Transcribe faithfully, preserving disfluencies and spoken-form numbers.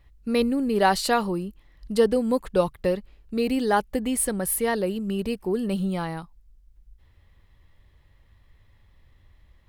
ਮੈਨੂੰ ਨਿਰਾਸ਼ਾ ਹੋਈ ਜਦੋਂ ਮੁੱਖ ਡਾਕਟਰ ਮੇਰੀ ਲੱਤ ਦੀ ਸਮੱਸਿਆ ਲਈ ਮੇਰੇ ਕੋਲ ਨਹੀਂ ਆਇਆ।